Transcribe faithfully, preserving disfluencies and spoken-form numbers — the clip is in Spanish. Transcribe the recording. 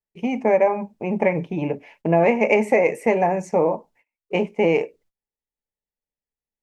Y todo era un- intranquilo. Una vez ese se lanzó, este,